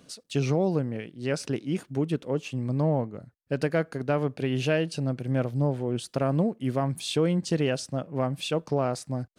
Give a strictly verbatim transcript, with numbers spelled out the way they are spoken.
тяжелыми, если их будет очень много. Это как, когда вы приезжаете, например, в новую страну, и вам все интересно, вам все классно,